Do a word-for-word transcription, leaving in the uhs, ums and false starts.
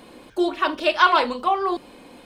กูทำเค้กอร่อยมึงก็รู้